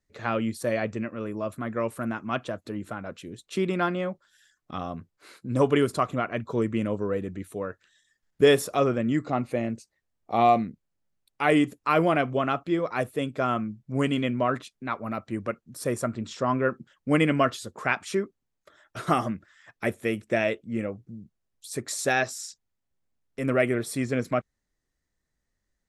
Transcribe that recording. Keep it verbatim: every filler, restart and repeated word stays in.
how you say, I didn't really love my girlfriend that much after you found out she was cheating on you. Um, nobody was talking about Ed Cooley being overrated before this other than UConn fans. Um, I I want to one-up you. I think um, winning in March, not one-up you, but say something stronger. Winning in March is a crapshoot. Um, I think that, you know, success in the regular season is much